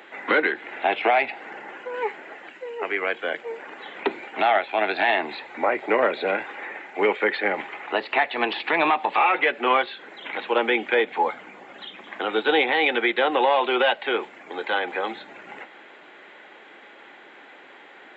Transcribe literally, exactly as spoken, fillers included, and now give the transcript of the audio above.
Murdered? That's right. I'll be right back. Norris, one of his hands. Mike Norris, huh? We'll fix him. Let's catch him and string him up before... I'll get Norris. That's what I'm being paid for. And if there's any hanging to be done, the law will do that, too, when the time comes.